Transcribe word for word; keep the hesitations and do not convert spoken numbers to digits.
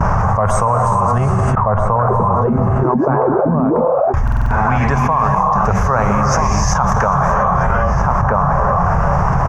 Five sides of the Z, five sides of the Z. I'm back at work. We defined the phrase tough guy. Tough guy.